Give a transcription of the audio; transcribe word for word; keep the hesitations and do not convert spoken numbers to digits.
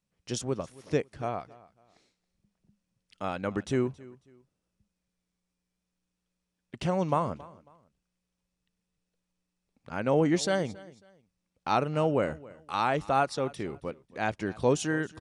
just with a thick cock. Uh, number two, Kellen Mond. I know what you're saying. Out of nowhere. I thought so too, but after closer